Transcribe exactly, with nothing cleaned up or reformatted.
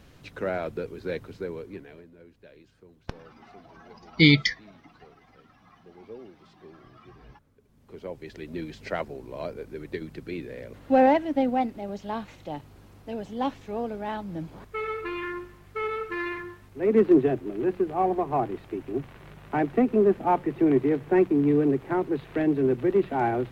crowd that was there because there were, you know, in those days, film stars or something. Eight. There was all the schools, you know, because obviously news travelled like that. They were due to be there. Wherever they went, there was laughter. There was laughter all around them. Ladies and gentlemen, this is Oliver Hardy speaking. I'm taking this opportunity of thanking you and the countless friends in the British Isles